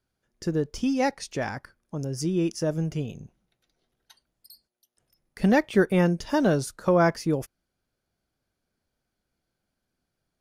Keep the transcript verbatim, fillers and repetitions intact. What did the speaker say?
to the T X jack on the Z eight seventeen. Connect your antenna's coaxial